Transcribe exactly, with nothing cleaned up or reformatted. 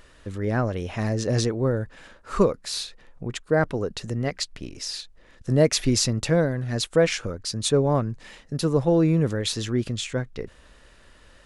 Reality has, as it were, hooks which grapple it to the next piece. The next piece, in turn, has fresh hooks, and so on, until the whole universe is reconstructed.